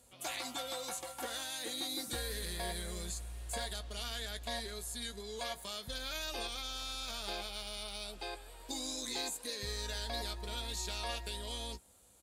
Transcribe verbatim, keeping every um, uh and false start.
Fé em Deus, fé em Deus. Segue a praia que eu sigo a favela. O isqueiro é minha prancha, lá tem onda.